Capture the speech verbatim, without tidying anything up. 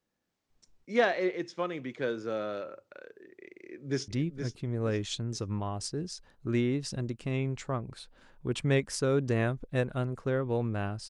Yeah, it, it's funny because uh, this deep this, accumulations of mosses, leaves, and decaying trunks, which make so damp and unclearable mass